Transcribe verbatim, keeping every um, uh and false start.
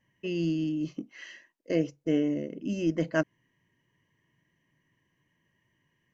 y, este, y descansar.